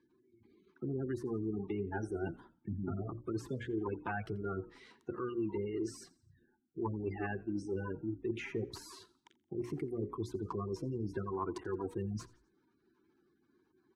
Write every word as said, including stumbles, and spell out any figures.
I mean, every single human being has that, mm-hmm. uh, but especially like back in the, the early days when we had these, uh, these big ships. When you think of like Christopher Columbus, I mean, he's done a lot of terrible things.